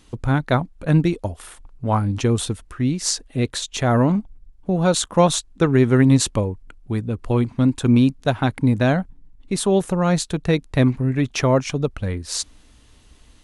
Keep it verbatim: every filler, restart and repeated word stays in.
to pack up and be off, while Joseph Preece, ex-Charon, who has crossed the river in his boat with appointment to meet the hackney there, is authorized to take temporary charge of the place.